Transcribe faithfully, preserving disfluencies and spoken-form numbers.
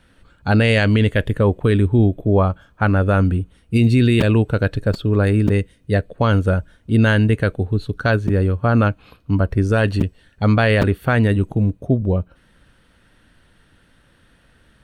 anayeamini katika ukweli huu kuwa hana dhambi. Injili ya Luka katika sura ile ya kwanza inaandika kuhusu kazi ya Yohana Mbatizaji ambaye alifanya jukumu kubwa